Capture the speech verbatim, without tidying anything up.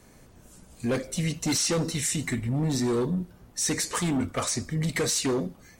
L'activité scientifique du muséum s'exprime par ses publications